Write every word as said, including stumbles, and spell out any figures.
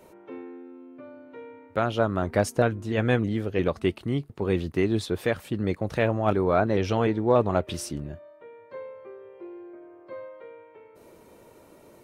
Benjamin Castaldi a même livré leur technique pour éviter de se faire filmer, contrairement à Lohan et Jean-Édouard dans la piscine.